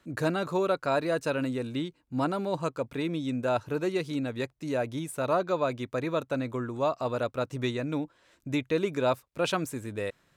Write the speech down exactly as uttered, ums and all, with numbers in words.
ಘನಘೋರ ಕಾರ್ಯಾಚರಣೆಯಲ್ಲಿ ಮನಮೋಹಕ ಪ್ರೇಮಿಯಿಂದ ಹೃದಯಹೀನ ವ್ಯಕ್ತಿಯಾಗಿ ಸರಾಗವಾಗಿ ಪರಿವರ್ತನೆಗೊಳ್ಳುವ ಅವರ ಪ್ರತಿಭೆಯನ್ನು ದಿ ಟೆಲಿಗ್ರಾಫ್ ಪ್ರಶಂಸಿಸಿದೆ.